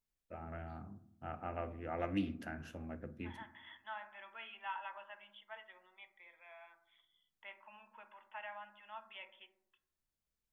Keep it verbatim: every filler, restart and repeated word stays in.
a- a- alla, vi- alla vita, insomma, capito? No, è vero, poi la, la cosa principale secondo me per, eh, per comunque portare avanti un hobby è che